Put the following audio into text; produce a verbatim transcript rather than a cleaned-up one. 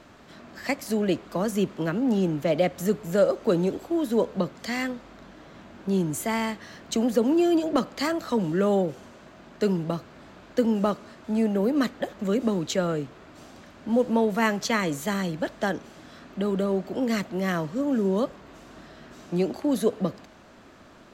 Khách du lịch có dịp ngắm nhìn vẻ đẹp rực rỡ của những khu ruộng bậc thang. Nhìn xa, chúng giống như những bậc thang khổng lồ, từng bậc, từng bậc như nối mặt đất với bầu trời. Một màu vàng trải dài bất tận, đâu đâu cũng ngạt ngào hương lúa. Những khu ruộng bậc